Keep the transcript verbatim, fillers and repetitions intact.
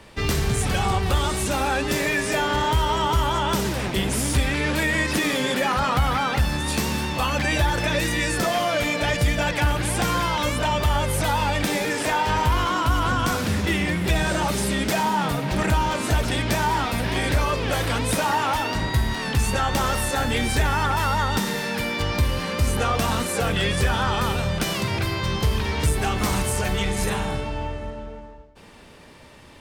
Сдаваться нельзя и силы терять, под яркой звездой дойти до конца. Сдаваться нельзя, и вера в себя, брат за тебя, вперед до конца. Сдаваться нельзя, сдаваться нельзя, сдаваться нельзя.